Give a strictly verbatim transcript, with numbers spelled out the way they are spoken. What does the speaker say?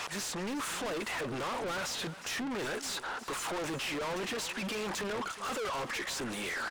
This new flight had not lasted two minutes before the geologist began to note other objects in the air.